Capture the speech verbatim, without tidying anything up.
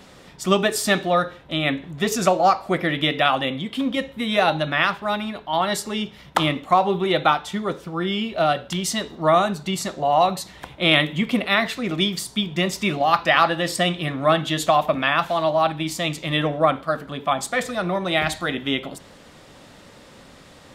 It's a little bit simpler, and this is a lot quicker to get dialed in. You can get the uh, the math running, honestly, in probably about two or three uh, decent runs, decent logs, and you can actually leave speed density locked out of this thing and run just off of math on a lot of these things, and it'll run perfectly fine, especially on normally aspirated vehicles.